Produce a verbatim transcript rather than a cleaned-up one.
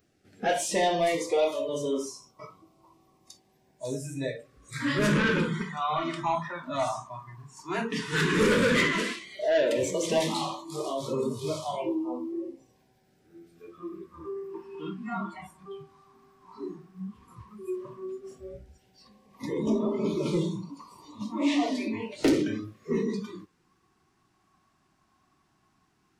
That's Sam Lane's girlfriend, this is... Oh, this is Nick. Oh, you call her? Oh, fucker. What? Anyways, let's go. Hmm?